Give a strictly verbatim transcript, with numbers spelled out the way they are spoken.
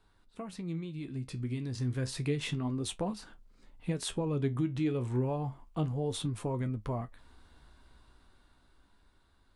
Starting immediately to begin his investigation on the spot, he had swallowed a good deal of raw, unwholesome fog in the park.